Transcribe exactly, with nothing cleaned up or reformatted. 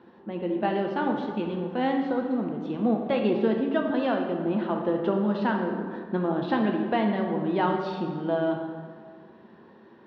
每个礼拜六上午十点零五分收听我们的节目，带给所有听众朋友一个美好的周末上午。那么上个礼拜呢，我们邀请了